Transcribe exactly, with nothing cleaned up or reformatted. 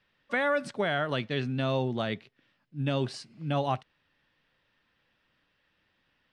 fair and square. Like, there's no like no no